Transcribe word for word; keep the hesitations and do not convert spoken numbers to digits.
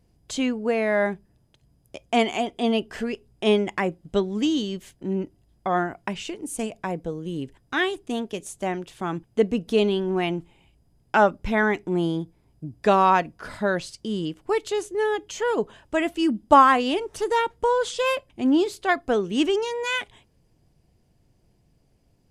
to where, and and, and it cre- and I believe, or I shouldn't say I believe, I think it stemmed from the beginning when apparently God cursed Eve, which is not true. But if you buy into that bullshit and you start believing in that,